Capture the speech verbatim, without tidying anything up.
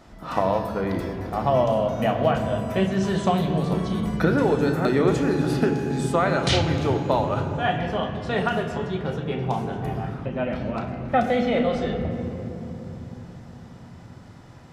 好，可以。然后两万的，这只是双萤幕手机。可是我觉得它有个缺点就是你摔了后面就爆了。对，没错，所以它的手机壳是边框的，来再加两万。像这些也都是。